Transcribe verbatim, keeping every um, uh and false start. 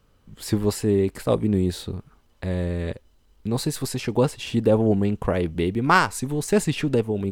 se você que está ouvindo isso, é, não sei se você chegou a assistir Devilman Crybaby, mas se você assistiu Devilman